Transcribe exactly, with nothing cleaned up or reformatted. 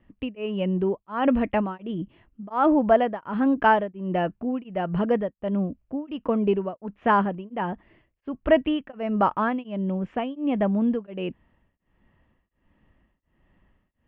ಹುಟ್ಟಿದೆ ಎಂದು ಆರ್ಭಟ ಮಾಡಿ ಬಾಹುಬಲದ ಅಹಂಕಾರದಿಂದ ಕೂಡಿದ ಭಗದತ್ತನು ಕೂಡಿಕೊಂಡಿರುವ ಉತ್ಸಾಹದಿಂದ ಸುಪ್ರತೀಕವೆಂಬ ಆನೆಯನ್ನು ಸೈನ್ಯದ ಮುಂದುಗಡೆ